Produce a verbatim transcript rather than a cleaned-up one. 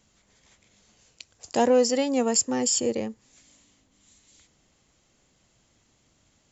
второе зрение восьмая серия